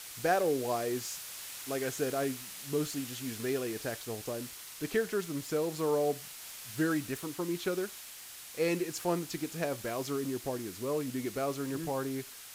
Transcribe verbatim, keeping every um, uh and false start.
battle-wise, like I said, I mostly just use melee attacks the whole time. The characters themselves are all very different from each other, and it's fun to get to have Bowser in your party as well. You do get Bowser in your mm-hmm. party.